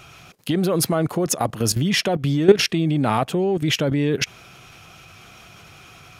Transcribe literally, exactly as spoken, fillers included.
Geben Sie uns mal einen Kurzabriss. Wie stabil stehen die NATO? Wie stabil